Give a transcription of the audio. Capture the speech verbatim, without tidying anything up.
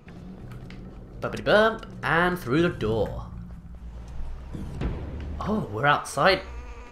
Bumpity bump, and through the door. Oh, we're outside.